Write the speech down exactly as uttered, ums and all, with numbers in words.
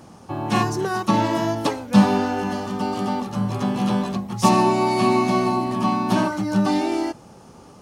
As my breath arrives, sing from your lips.